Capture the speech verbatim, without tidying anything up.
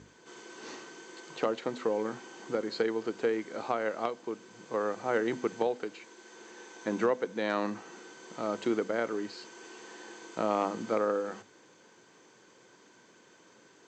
charge controller that is able to take a higher output or a higher input voltage and drop it down uh, to the batteries uh, that are